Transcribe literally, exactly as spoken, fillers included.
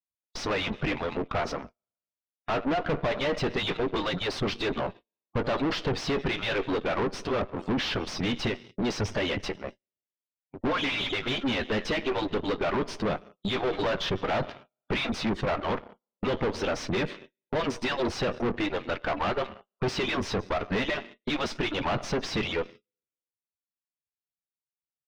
своим прямым указом. Однако понять это ему было не суждено, потому что все примеры благородства в высшем свете несостоятельны. Более или менее дотягивал до благородства его младший брат, принц Юфранор, но повзрослев, он сделался опийным наркоманом, поселился в борделе и восприниматься всерьез